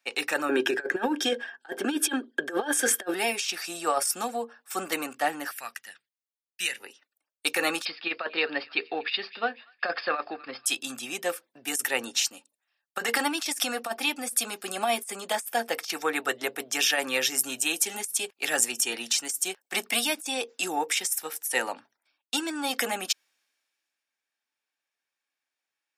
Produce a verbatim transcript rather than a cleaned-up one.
экономики как науки, отметим два составляющих ее основу фундаментальных факта. Первый. Экономические потребности общества, как совокупности индивидов, безграничны. Под экономическими потребностями понимается недостаток чего-либо для поддержания жизнедеятельности и развития личности, предприятия и общества в целом. Именно экономические